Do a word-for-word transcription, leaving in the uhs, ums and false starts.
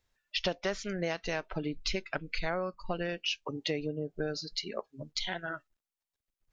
Stattdessen lehrte er Politik am Carroll College und der University of Montana.